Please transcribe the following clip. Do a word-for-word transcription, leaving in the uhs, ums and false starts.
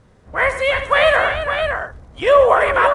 Where's the equator? Equator? You worry about